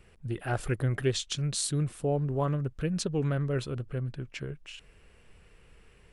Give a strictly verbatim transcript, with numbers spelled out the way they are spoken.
The African Christians soon formed one of the principal members of the primitive church.